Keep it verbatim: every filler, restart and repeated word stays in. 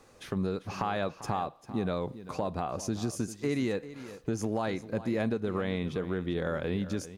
from the high up top, you know, clubhouse. There's just this idiot, this light at the end of the range at Riviera, and he just